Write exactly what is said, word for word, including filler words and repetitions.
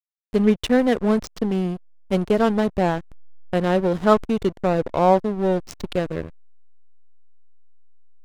Then return at once to me, and get on my back, and I will help you to drive all the wolves together."